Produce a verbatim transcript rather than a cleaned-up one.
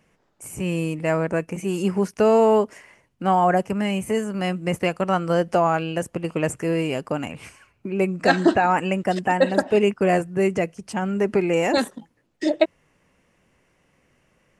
Sí, la verdad que sí. Y justo, no, ahora que me dices, me, me estoy acordando de todas las películas que veía con él. Le encantaban, le encantaban las películas de Jackie Chan de peleas.